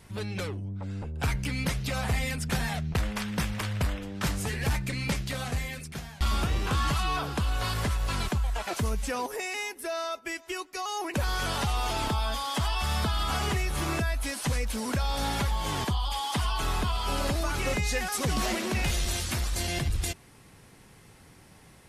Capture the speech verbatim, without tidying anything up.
No, I can make your hands clap. Said I can make your hands clap. Put your hands up if you're going hard. I need some lights, it's way too dark. Oh, yeah, I'm going in.